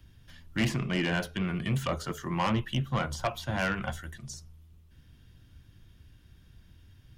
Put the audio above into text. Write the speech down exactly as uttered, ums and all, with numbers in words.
Recently there has been an influx of Romani people and Sub-Saharan Africans.